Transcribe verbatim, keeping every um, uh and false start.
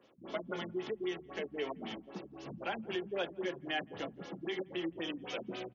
Поэтому здесь есть хозяева. Раньше летело двигать мягко, двигать веселиться.